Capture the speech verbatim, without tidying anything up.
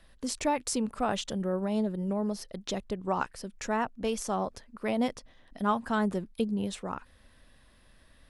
This tract seemed crushed under a rain of enormous ejected rocks of trap, basalt, granite, and all kinds of igneous rock.